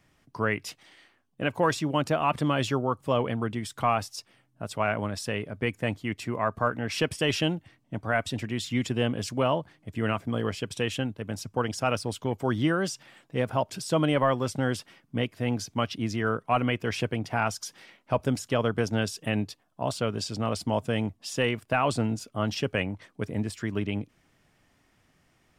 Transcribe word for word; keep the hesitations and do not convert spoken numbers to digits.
Great. And of course, you want to optimize your workflow and reduce costs. That's why I want to say a big thank you to our partner, ShipStation, and perhaps introduce you to them as well. If you are not familiar with ShipStation, they've been supporting Side Hustle School for years. They have helped so many of our listeners make things much easier, automate their shipping tasks, help them scale their business, and also, this is not a small thing, save thousands on shipping with industry-leading